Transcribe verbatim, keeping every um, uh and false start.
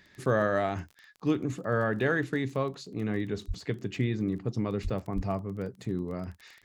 For our uh, gluten or our dairy-free folks, you know, you just skip the cheese and you put some other stuff on top of it to uh,